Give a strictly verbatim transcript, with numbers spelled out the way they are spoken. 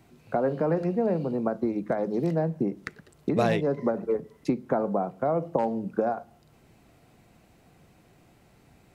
Kalian-kalian inilah yang menikmati I K N ini nanti. Ini Baik. hanya sebagai cikal bakal tonggak